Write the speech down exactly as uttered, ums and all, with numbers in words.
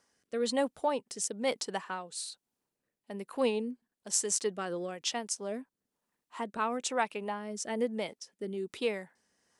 There was no point to submit to the House, and the Queen, assisted by the Lord Chancellor, had power to recognize and admit the new peer.